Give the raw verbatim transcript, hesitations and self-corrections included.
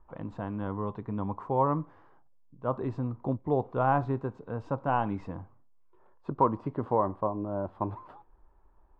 en zijn uh, World Economic Forum. Dat is een complot, daar zit het uh, satanische. Het is een politieke vorm van, uh, van,